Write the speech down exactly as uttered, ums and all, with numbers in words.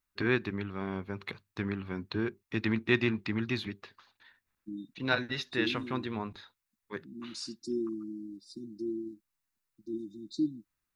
deux, deux mille vingt, vingt-quatre, deux mille vingt-deux et, deux mille, et deux mille dix-huit. Finaliste et champion du monde. Oui. C'était celle de, de l'Argentine.